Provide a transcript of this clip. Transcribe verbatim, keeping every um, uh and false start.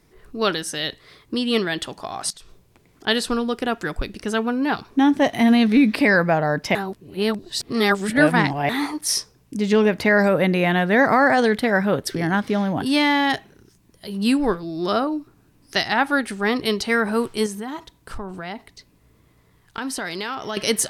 what is it? Median rental cost. I just want to look it up real quick because I want to know. Not that any of you care about our town. Oh, it was never right. Did you look up Terre Haute, Indiana? There are other Terre Hautes. We are not the only one. Yeah, you were low. The average rent in Terre Haute, is that correct? I'm sorry. Now, like, it's